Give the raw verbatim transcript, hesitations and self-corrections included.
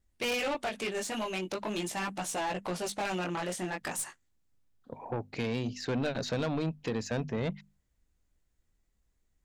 pero a partir de ese momento comienzan a pasar cosas paranormales en la casa. Ok, suena, suena muy interesante, ¿eh?